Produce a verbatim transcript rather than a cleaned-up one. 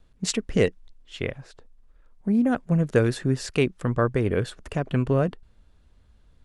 "Mister Pitt," she asked, "were you not one of those who escaped from Barbados with Captain Blood?"